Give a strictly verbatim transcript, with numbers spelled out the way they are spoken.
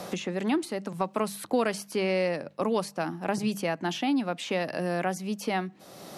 Еще вернемся. Это вопрос скорости роста, развития отношений, вообще развития